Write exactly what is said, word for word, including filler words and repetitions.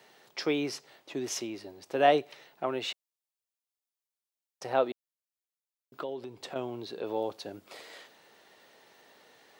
trees through the seasons. Today, I want to share to help you golden tones of autumn.